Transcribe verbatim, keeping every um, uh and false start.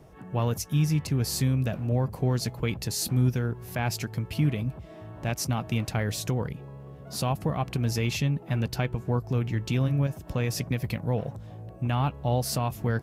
While it's easy to assume that more cores equate to smoother, faster computing, that's not the entire story. Software optimization and the type of workload you're dealing with play a significant role. Not all software